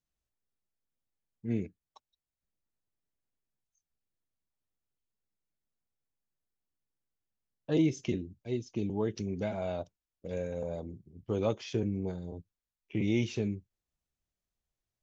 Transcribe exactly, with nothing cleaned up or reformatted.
مم. اي سكيل اي سكيل وركينج بقى، برودكشن، كرييشن.